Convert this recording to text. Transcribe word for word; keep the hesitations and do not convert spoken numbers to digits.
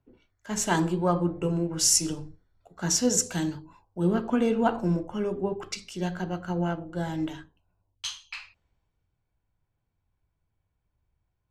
kasangibwa Buddo mu Busiro ku kasozi kano we wakolerwa omukolo gw'okutikkira Kabaka wa Buganda.